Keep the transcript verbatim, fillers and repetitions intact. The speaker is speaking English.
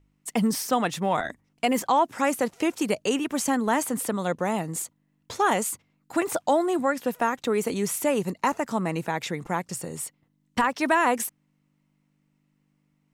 and so much more. And is all priced at fifty to eighty percent less than similar brands. Plus, Quince only works with factories that use safe and ethical manufacturing practices. Pack your bags